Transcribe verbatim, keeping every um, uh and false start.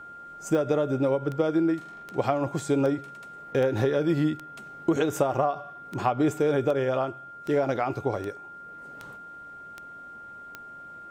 sidaa daraaddeedna waa badbaadinay waxaanuna ku siinay hay-adihii u xil saaraa maxaabiista inay daryeelaan iyagaana gacanta ku haya